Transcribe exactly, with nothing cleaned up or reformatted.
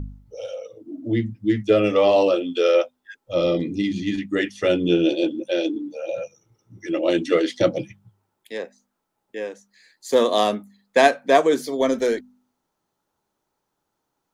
uh, we've we've done it all, and uh, um, he's he's a great friend, and and, and uh, you know, I enjoy his company. Yes, yes. So um, that that was one of the